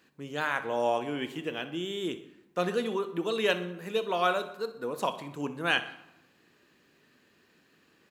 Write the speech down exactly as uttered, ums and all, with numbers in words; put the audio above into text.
ไม่ยากหรอกอยู่คิดอย่างนั้นดิตอนนี้ก็อยู่อยู่ก็เรียนให้เรียบร้อยแล้วเดี๋ยวสอบชิงทุนใช่ไหม